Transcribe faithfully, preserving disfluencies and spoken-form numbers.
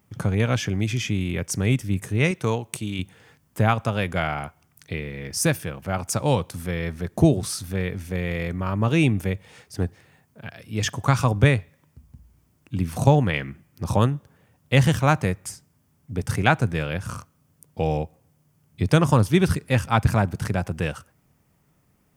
קריירה של מישהי שהיא עצמאית והיא קריאטור, כי תיארת רגע אה, ספר והרצאות ו- וקורס ו- ומאמרים, ו- זאת אומרת, יש כל כך הרבה לבחור מהם, נכון? איך החלטת בתחילת הדרך, או יותר נכון, עזבי בתח... איך את החלטת בתחילת הדרך,